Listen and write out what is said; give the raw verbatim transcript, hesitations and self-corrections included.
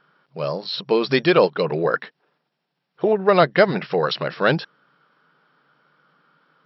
Well, suppose they did all go to work. Who would run our government for us, my friend?